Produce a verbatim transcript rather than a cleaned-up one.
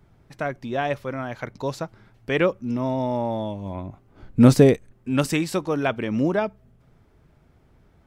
estas actividades, fueron a dejar cosas, pero no, no, se, no se hizo con la premura